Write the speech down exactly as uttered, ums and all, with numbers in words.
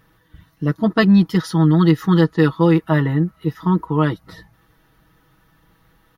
La compagnie tire son nom des fondateurs Roy Allen et Frank Wright.